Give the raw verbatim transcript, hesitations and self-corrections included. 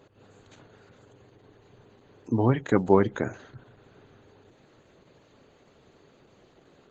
Борька, Борька.